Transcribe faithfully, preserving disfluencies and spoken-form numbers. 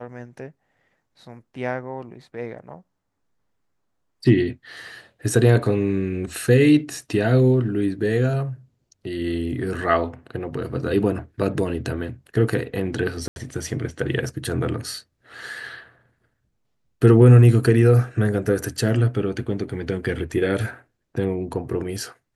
actualmente son Tiago, Luis Vega, ¿no? Sí, estaría con Fate, Thiago, Luis Vega y Rao, que no puede faltar. Y bueno, Bad Bunny también. Creo que entre esos artistas siempre estaría escuchándolos. Pero bueno, Nico querido, me ha encantado esta charla, pero te cuento que me tengo que retirar. Tengo un compromiso.